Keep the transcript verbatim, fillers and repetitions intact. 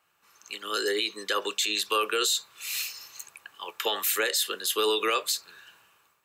You know, they're eating double cheeseburgers or pommes frites when it's willow grubs.